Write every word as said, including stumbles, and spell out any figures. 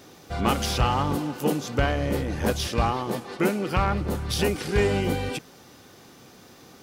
Maar 's avonds bij het slapen gaan zingt Greetje